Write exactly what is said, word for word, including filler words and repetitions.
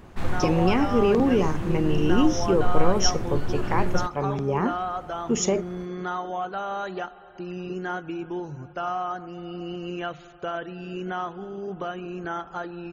και μια γριούλα με μυλίχιο πρόσωπο και κάτασπρα μαλλιά τους έκανε.